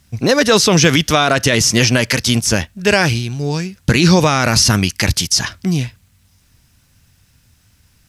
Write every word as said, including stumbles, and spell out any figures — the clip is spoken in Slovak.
Nevedel som, že vytvárate aj snežné krtince. Drahý môj. Prihovára sa mi krtica. Nie.